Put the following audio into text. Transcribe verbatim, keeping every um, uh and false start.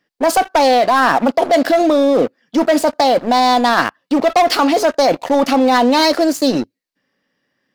แล้วสเตทอ่ะมันต้องเป็นเครื่องมืออยู่เป็นสเตทแมนอ่ะอยู่ก็ต้องทำให้สเตทครูทำงานง่ายขึ้นสิ